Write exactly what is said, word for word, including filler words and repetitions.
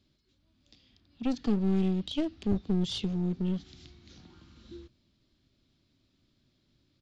разговаривать. Я пукаю сегодня.